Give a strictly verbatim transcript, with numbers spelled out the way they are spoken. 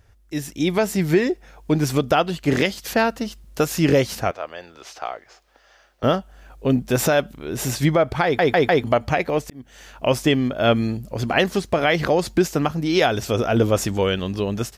ist eh, was sie will und es wird dadurch gerechtfertigt, dass sie recht hat am Ende des Tages. Ja? Und deshalb ist es wie bei Pike. Pike. Bei Pike aus dem, aus dem, ähm, aus dem Einflussbereich raus bist, dann machen die eh alles, was, alle, was sie wollen und so. Und das,